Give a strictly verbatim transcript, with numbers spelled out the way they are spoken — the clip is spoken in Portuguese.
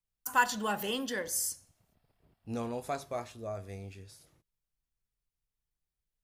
parte do Avengers? Não, não faz parte do Avengers.